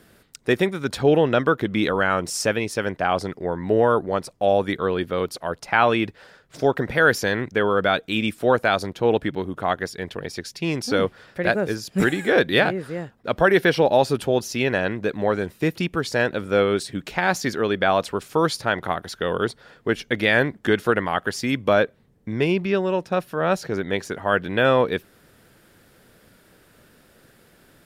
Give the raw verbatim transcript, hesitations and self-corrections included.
They think that the total number could be around seventy-seven thousand or more once all the early votes are tallied. For comparison, there were about eighty-four thousand total people who caucused in twenty sixteen, so mm, that close. is pretty good. Yeah. Jeez, yeah. A party official also told C N N that more than fifty percent of those who cast these early ballots were first-time caucus goers, which, again, good for democracy, but maybe a little tough for us because it makes it hard to know if